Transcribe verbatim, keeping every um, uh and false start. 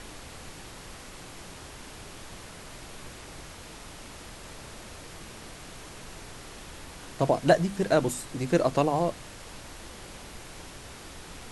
طبعا لا، دي فرقه، بص دي فرقه طالعه